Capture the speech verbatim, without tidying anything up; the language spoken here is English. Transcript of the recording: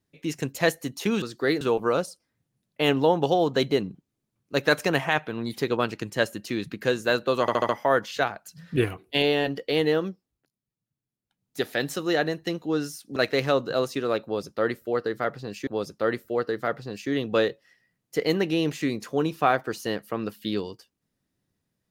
these contested twos was great over us, and lo and behold, they didn't. Like, that's going to happen when you take a bunch of contested twos because that, those are hard shots. Yeah. And A and M, defensively, I didn't think was, like, they held L S U to, like, what was it, thirty-four, thirty-five percent shooting? What was it, thirty-four, thirty-five percent shooting? But to end the game shooting twenty-five percent from the field